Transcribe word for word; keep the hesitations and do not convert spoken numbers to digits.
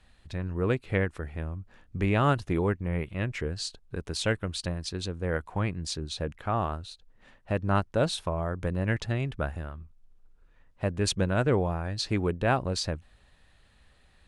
and really cared for him beyond the ordinary interest that the circumstances of their acquaintances had caused, had not thus far been entertained by him. Had this been otherwise, he would doubtless have